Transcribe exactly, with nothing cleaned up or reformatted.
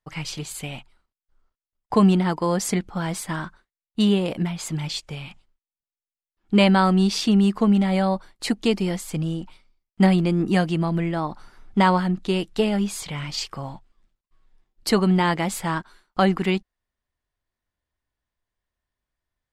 가실새 고민하고 슬퍼하사 이에 말씀하시되 내 마음이 심히 고민하여 죽게 되었으니 너희는 여기 머물러 나와 함께 깨어 있으라 하시고 조금 나아가사 얼굴을